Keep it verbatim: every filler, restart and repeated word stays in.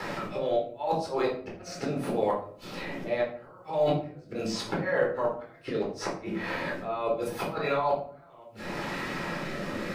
home also in Destin, Florida. And her home has been spared miraculously uh, with flooding all around.